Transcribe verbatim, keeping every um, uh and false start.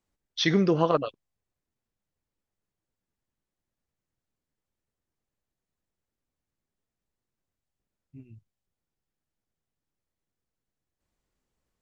지금도 화가 나. 음.